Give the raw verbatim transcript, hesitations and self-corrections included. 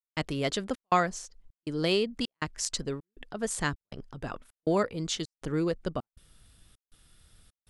At the edge of the forest, he laid the axe to the root of a sapling about four inches through at the butt.